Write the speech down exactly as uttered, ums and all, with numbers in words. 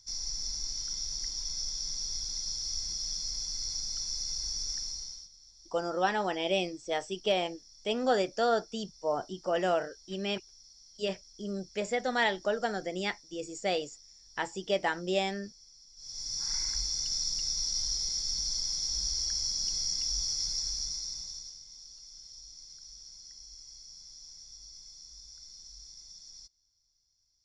Conurbano bonaerense, así que tengo de todo tipo y color y me y, es- y empecé a tomar alcohol cuando tenía dieciséis, así que también